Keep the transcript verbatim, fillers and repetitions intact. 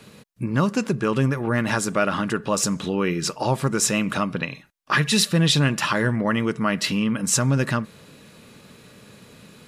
Note that the building that we're in has about one hundred plus employees, all for the same company. I've just finished an entire morning with my team, and some of the company